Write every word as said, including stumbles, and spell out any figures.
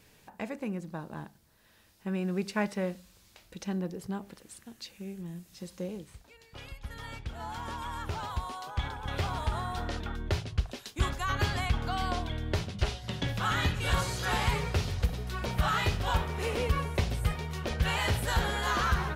Everything is about that. I mean, we try to pretend that it's not, but it's not true, man. It just is.